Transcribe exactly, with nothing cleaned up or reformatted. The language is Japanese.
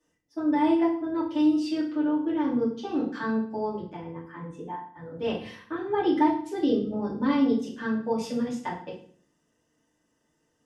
その大学の研修プログラム兼観光みたいな感じだったので、あんまりがっつりもう毎日観光しましたって